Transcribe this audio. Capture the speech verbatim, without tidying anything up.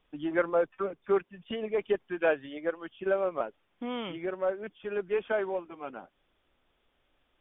yigirma to'rtinchi yilga ketdi даже, yigirma uch yil ham emas. yigirma uch yili besh oy bo'ldi mana.